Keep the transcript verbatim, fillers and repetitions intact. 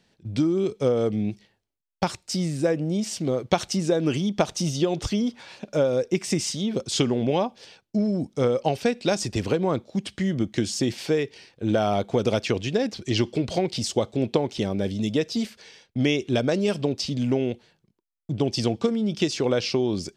de euh, partisanisme, partisanerie, partisianterie euh, excessive, selon moi, où, euh, en fait, là, c'était vraiment un coup de pub que s'est fait la Quadrature du Net, et je comprends qu'ils soient contents qu'il y ait un avis négatif, mais la manière dont ils l'ont, dont ils ont communiqué sur la chose